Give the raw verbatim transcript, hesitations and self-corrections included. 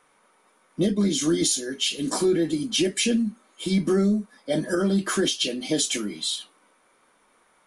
Nibley's research included Egyptian, Hebrew, and early Christian histories.